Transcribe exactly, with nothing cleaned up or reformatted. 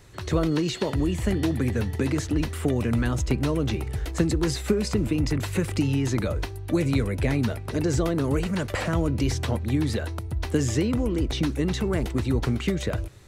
to unleash what we think will be the biggest leap forward in mouse technology since it was first invented fifty years ago. Whether you're a gamer, a designer, or even a power desktop user, the Z will let you interact with your computer